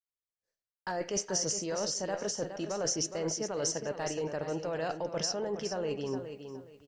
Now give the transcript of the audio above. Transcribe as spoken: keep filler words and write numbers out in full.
A aquesta sessió serà preceptiva l'assistència de la secretària interventora o persona en qui deleguin.